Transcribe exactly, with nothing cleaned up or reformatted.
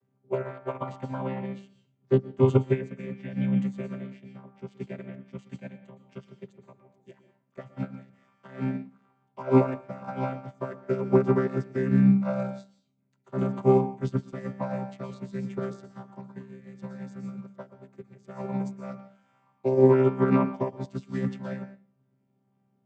Well, I ask him how it is. It does appear to be a genuine determination now, just to get him in, just to get it done, just to fix the problem. Yeah, definitely. Um, I like that. I like the fact that whether it has been uh, kind of caught precipitated by Chelsea's interest and how concrete it is or it isn't, and the fact that we could miss out on this lad, or whether or not Klopp has just reiterated